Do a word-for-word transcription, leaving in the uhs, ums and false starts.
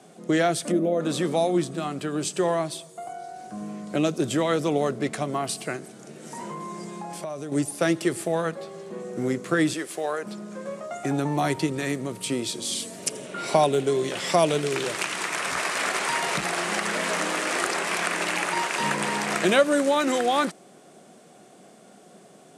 We ask you, Lord, as you've always done, to restore us and let the joy of the Lord become our strength. Father, we thank you for it and we praise you for it in the mighty name of Jesus. Hallelujah, hallelujah. And everyone who wants